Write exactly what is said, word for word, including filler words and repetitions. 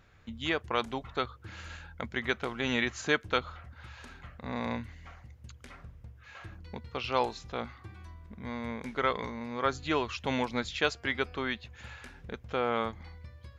еде, о продуктах, о приготовлении, рецептах. Вот, пожалуйста, раздел «Что можно сейчас приготовить». Это